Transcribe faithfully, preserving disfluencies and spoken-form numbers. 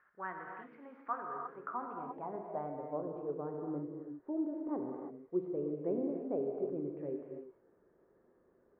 While the feet and his followers, seconding a gallant band of volunteer riflemen, formed a phalanx which they in vain essayed to penetrate.